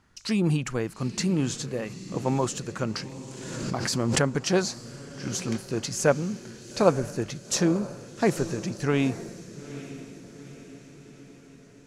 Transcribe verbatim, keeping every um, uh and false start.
Extreme heatwave continues today over most of the country. Maximum temperatures: Jerusalem thirty-seven, Tel Aviv thirty-two, Haifa thirty-three,